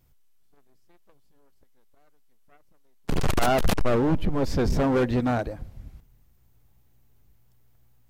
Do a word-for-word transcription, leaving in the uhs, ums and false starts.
Solicito ao senhor secretário que faça a leitura da última sessão ordinária.